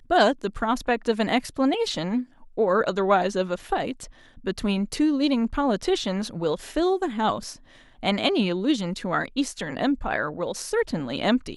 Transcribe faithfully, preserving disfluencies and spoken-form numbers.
but the prospect of an explanation, or otherwise of a fight, between two leading politicians will fill the House, and any allusion to our Eastern Empire will certainly empty.